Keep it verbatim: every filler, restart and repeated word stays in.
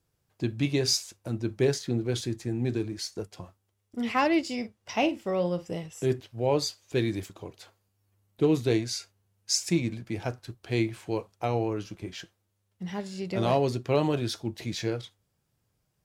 the biggest and the best university in Middle East at that time. How did you pay for all of this? It was very difficult. Those days, still, we had to pay for our education. And how did you do and it? And I was a primary school teacher.